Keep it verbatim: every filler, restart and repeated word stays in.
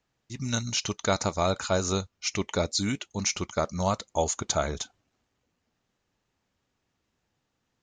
Die verbliebenen Stuttgarter Wahlkreise Stuttgart-Süd und Stuttgart-Nord aufgeteilt.